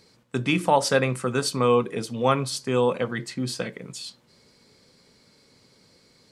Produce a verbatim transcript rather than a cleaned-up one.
The default setting for this mode is one still every two seconds.